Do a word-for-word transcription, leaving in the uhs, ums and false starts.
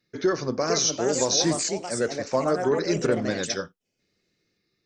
De directeur van de basisschool was ziek en werd vervangen door de interim manager.